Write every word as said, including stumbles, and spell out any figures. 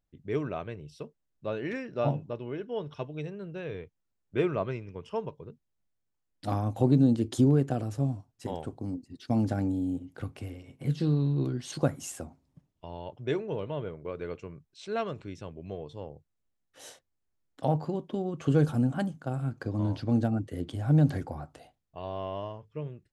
매운 라멘이 있어? 나 일, 난 어, 나도 일본 가보긴 했는데 매운 라멘 있는 건 처음 봤거든. 아, 거기는 이제 기호에 따라서 이제 어. 조금 이제 주방장이 그렇게 해줄 수가 있어. 아, 그럼 매운 건 얼마나 매운 거야? 내가 좀 신라면 그 이상 못 먹어서. 어, 그것도 조절 가능하니까 그거는 어. 주방장한테 얘기하면 될 것 같아. 아, 그럼